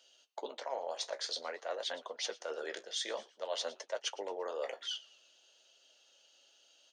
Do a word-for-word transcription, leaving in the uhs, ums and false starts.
Controla les taxes meritades en concepte d'habilitació de les entitats col·laboradores.